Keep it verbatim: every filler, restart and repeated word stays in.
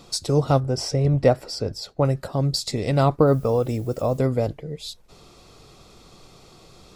still have the same deficits when it comes to interoperability with other vendors.